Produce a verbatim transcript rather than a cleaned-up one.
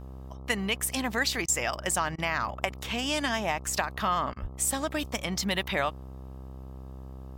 The Knix Anniversary Sale is on now at K N I X dot com. Celebrate the intimate apparel